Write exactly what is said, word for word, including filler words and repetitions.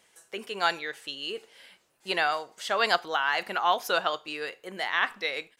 thinking on your feet, you know, showing up live can also help you in the acting.